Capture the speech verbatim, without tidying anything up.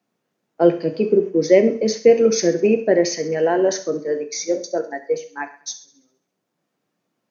El que aquí proposem és fer-lo servir per assenyalar les contradiccions del mateix marc espanyol.